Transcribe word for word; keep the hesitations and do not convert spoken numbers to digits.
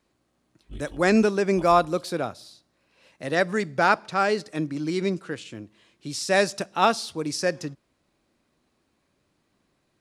that when the living God looks at us, at every baptized and believing Christian, he says to us what he said to